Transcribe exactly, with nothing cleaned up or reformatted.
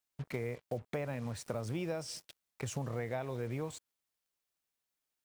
que opera en nuestras vidas, que es un regalo de Dios.